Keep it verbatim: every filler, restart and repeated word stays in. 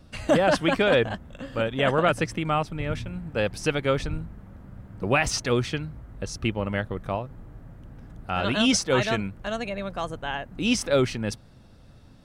Yes, we could. But, yeah, we're about sixteen miles from the ocean, the Pacific Ocean, the West Ocean, as people in America would call it. Uh, the East Ocean. I don't, I don't think anyone calls it that. The East Ocean is